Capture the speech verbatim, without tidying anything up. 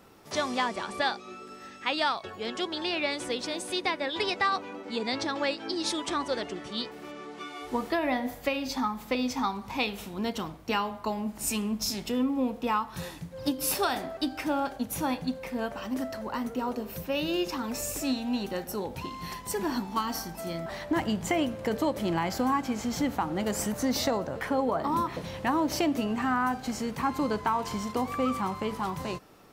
重要角色。还有原住民猎人随身携带的猎刀，也能成为艺术创作的主题。我个人非常非常佩服那种雕工精致，就是木雕，一寸一颗，一寸一颗，把那个图案雕得非常细腻的作品，这个很花时间。那以这个作品来说，它其实是仿那个十字绣的刻纹，哦、然后宪庭它其实它做的刀其实都非常非常费。